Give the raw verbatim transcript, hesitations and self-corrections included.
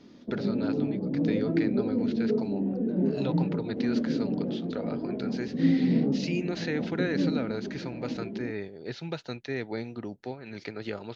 personas, lo único que te digo que no me gusta es como lo comprometidos que son con su trabajo. Entonces, sí, no sé, fuera de eso, la verdad es que son bastante, es un bastante buen grupo en el que nos llevamos